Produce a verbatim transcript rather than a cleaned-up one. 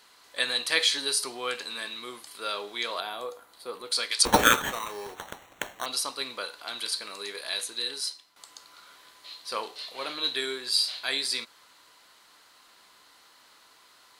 and then texture this to wood, and then move the wheel out so it looks like it's on the, onto something, but I'm just going to leave it as it is. So what I'm going to do is I use the